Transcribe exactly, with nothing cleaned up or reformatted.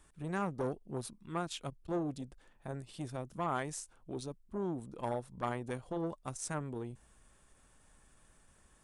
Rinaldo was much applauded, and his advice was approved of by the whole assembly.